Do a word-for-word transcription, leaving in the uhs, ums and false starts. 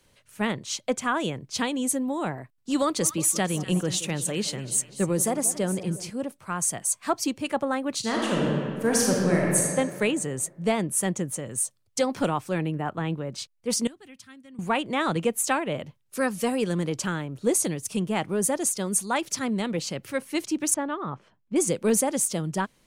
French, Italian, Chinese, and more. You won't just be studying English translations. The Rosetta Stone intuitive process helps you pick up a language naturally. First with words, then phrases, then sentences. Don't put off learning that language. There's no better time than right now to get started. For a very limited time, listeners can get Rosetta Stone's lifetime membership for fifty percent off. Visit rosetta stone dot com.